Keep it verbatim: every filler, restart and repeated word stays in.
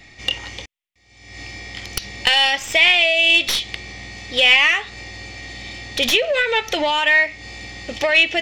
Uh, Sage? Yeah? Did you warm up the water before you put